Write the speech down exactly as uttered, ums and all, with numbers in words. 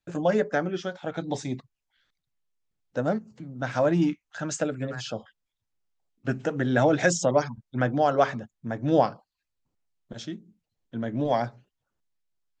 في الميه بتعمل له شويه حركات بسيطه، تمام، بحوالي خمسة آلاف جنيه في تمام. الشهر، بالت- اللي هو الحصه الواحده، المجموعه الواحده، مجموعه، ماشي، المجموعه